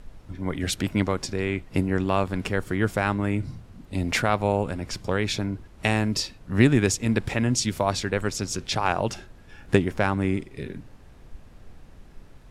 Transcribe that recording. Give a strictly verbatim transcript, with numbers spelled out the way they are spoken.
what you're speaking about today in your love and care for your family, in travel and exploration, and really this independence you fostered ever since a child that your family